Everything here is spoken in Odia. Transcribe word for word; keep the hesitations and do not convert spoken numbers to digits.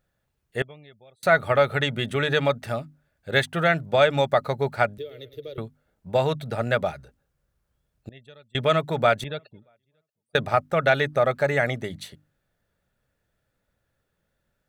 ଏବଂ ଏ ବର୍ଷା ଘଡ଼ଘଡ଼ି ବିଜୁଳିରେ ମଧ୍ୟ ରେଷ୍ଟୁରାଣ୍ଟ ବୟ ମୋ ପାଖକୁ ଖାଦ୍ୟ ଆଣିଥିବାରୁ ବହୁତ ଧନ୍ୟବାଦ । ନିଜର ଜୀବନକୁ ବାଜି ରଖି ସେ ଭାତ ଡାଲି ତରକାରୀ ଆଣି ଦେଇଛି ।